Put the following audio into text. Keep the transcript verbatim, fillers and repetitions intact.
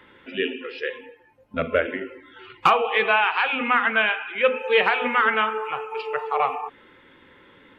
للحسين. نبه لي. أو إذا هالمعنى يبطي هالمعنى لا تشبه حرام.